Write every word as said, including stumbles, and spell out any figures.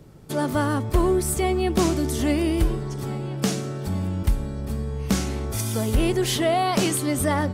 Слова пусть они будут жить в твоей душе и слезах.